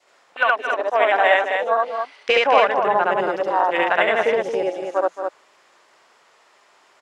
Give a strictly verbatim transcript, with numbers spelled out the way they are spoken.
långsiktigt följande. Det tar inte många minuter här utan det är